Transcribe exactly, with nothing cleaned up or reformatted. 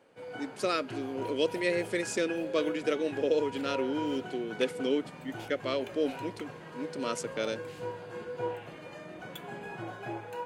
Sei lá, eu volto e me referenciando um bagulho de Dragon Ball, de Naruto, Death Note, Pica-Pau. Pô, muito, muito massa, cara.